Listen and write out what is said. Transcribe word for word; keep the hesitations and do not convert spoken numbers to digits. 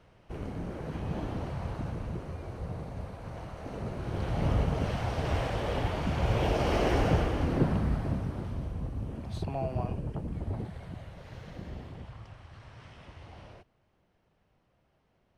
Small one.